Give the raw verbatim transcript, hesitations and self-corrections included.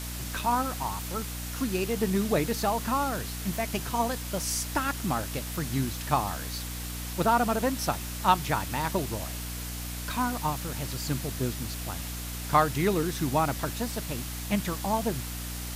Car Offer created a new way to sell cars. In fact, they call it the stock market for used cars. With Automotive Insight, I'm John McElroy. Car Offer has a simple business plan. Car dealers who want to participate enter all their